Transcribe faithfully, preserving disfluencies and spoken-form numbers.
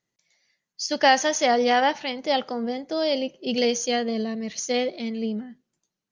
Su casa se hallaba frente al convento e iglesia de la Merced en Lima.